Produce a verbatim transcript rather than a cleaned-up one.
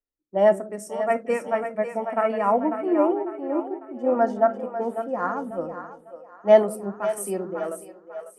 Né? Essa pessoa vai ter, vai, vai contrair algo que nunca podia imaginar, porque confiava, né, no, no parceiro dela.